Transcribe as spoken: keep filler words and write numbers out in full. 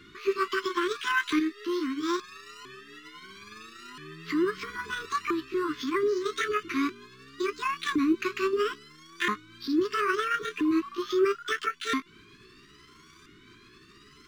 姿で誰かわかるっていうね。そもそもなんでこいつを後ろに入れたのか。予兆かなんかかな。あ、姫が笑わなくなってしまったとか。